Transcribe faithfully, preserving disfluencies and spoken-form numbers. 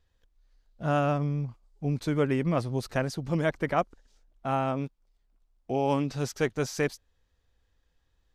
ähm, um zu überleben, also wo es keine Supermärkte gab. Ähm, und hast gesagt, dass selbst